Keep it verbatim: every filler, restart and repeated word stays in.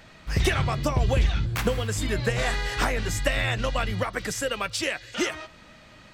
Get out my throne, wait. No one to see the there. I understand. Nobody rapping consider my chair. Yeah.